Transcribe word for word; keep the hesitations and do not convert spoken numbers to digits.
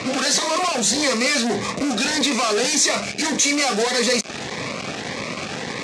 Por essa moralzinha mesmo, o grande Valência, que o time agora já está